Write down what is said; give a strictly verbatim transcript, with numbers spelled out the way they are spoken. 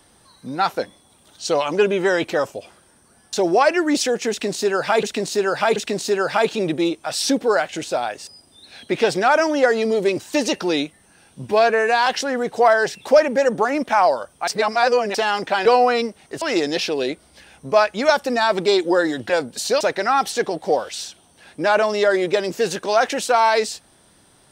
Nothing. So I'm going to be very careful. So why do researchers consider hikers consider hikers consider hiking to be a super exercise? Because not only are you moving physically, but it actually requires quite a bit of brain power. I'm going to sound kind of going, it's really initially, but you have to navigate where you're going. It's like an obstacle course. Not only are you getting physical exercise,